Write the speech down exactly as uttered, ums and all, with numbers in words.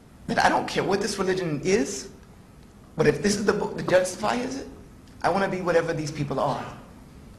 that I don't care what this religion is, but if this is the book that justifies it, I want to be whatever these people are.